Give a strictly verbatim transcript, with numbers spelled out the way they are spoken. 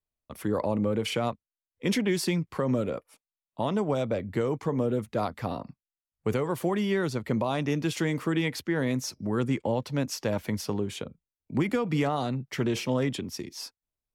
for your automotive shop. Introducing Promotive, on the web at go promotive dot com. With over forty years of combined industry and recruiting experience, we're the ultimate staffing solution. We go beyond traditional agencies.